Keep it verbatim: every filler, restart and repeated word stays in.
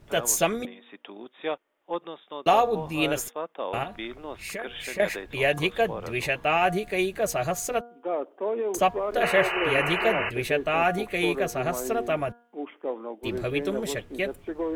Tad institucija, odnosno षष्ट्यधिकद्विशताधिकैकसहस्र सप्तषष्ट्यधिकद्विशताधिकैकसहस्रतमति भवितुं शक्यते।